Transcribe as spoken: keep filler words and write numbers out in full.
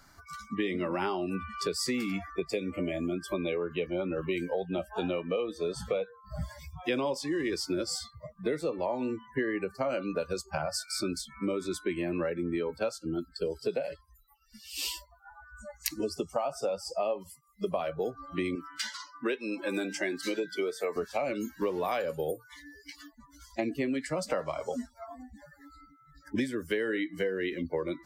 being around to see the Ten Commandments when they were given, or being old enough to know Moses. But in all seriousness, there's a long period of time that has passed since Moses began writing the Old Testament till today. Was the process of the Bible being written and then transmitted to us over time reliable? And can we trust our Bible? These are very, very important